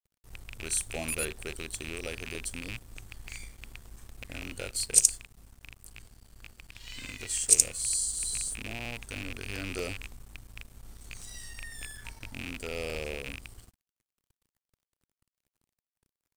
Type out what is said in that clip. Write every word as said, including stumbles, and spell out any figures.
respond very quickly to you like it did to me. And that's it. Let me just show you a small thing over here in the in the